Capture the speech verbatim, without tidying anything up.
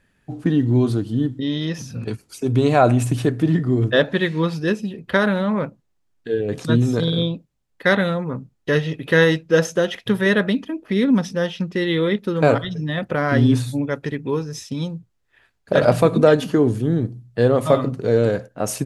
Um pouco perigoso aqui, Isso. é ser bem realista que é perigoso. É perigoso desse jeito. Caramba. É, Tipo aqui, né, assim, caramba. Que a, gen- que a- da cidade que tu veio era bem tranquilo, uma cidade de interior e tudo cara, mais, né? Pra ir pra um isso. lugar perigoso assim. Deve Cara, a ter sido faculdade que medo. eu vim era uma Ah, faculdade.